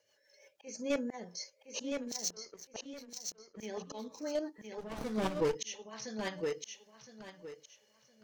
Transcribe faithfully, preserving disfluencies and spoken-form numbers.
His name meant, his name meant, his name meant, Neil Dunquil, Neil What a language, what a language, what a language.